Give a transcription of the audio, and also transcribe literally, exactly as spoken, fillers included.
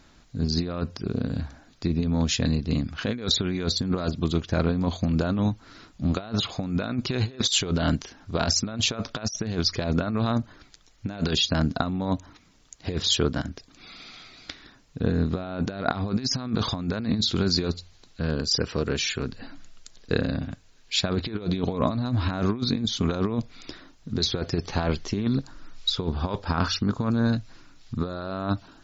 زیاد دیدیم و شنیدیم. خیلی از سوره یاسین رو از بزرگترهای ما خوندن و اونقدر خوندن که حفظ شدند و اصلا شاید قصد حفظ کردن رو هم نداشتند اما حفظ شدند و در احادیث هم به خواندن این سوره زیاد سفارش شده. شبکه رادیو قرآن هم هر روز این سوره رو به صورت ترتیل صبحها پخش میکنه و